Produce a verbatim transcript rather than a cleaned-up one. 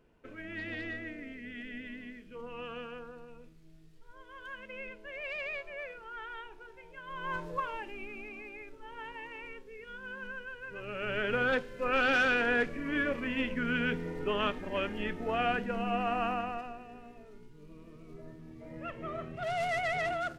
Voyage.